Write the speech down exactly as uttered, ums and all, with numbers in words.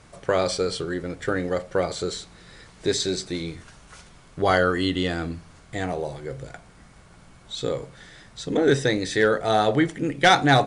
process or even a turning rough process, this is the wire E D M analog of that. So some other things here. Uh, we've got now